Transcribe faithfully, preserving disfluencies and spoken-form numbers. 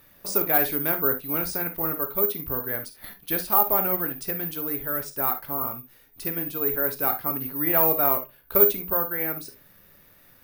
Also, guys, remember, if you want to sign up for one of our coaching programs, just hop on over to tim and julie harris dot com, tim and julie harris dot com, and you can read all about coaching programs.